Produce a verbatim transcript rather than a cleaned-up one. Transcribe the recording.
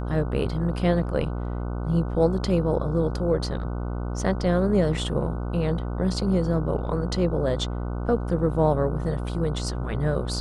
I obeyed him mechanically, and he pulled the table a little towards him, sat down on the other stool, and, resting his elbow on the table edge, poked the revolver within a few inches of my nose.